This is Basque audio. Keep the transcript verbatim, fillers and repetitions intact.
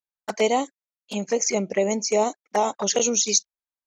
Esate batera, infekzioen prebentzioa da osasun sisteman